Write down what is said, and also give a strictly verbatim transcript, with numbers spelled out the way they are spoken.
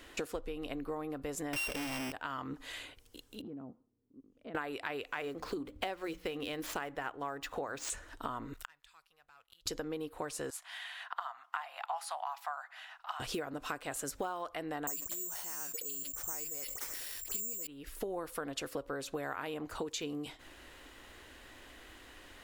flipping and growing a business, and um, you know, and I, I, I include everything inside that large course. Um, I'm talking about each of the mini courses. Um, I also offer uh, here on the podcast as well, and then I do have a private community for furniture flippers where I am coaching